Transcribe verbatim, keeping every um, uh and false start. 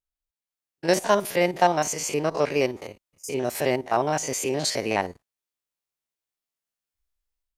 No están frente a un asesino corriente, sino frente a un asesino serial.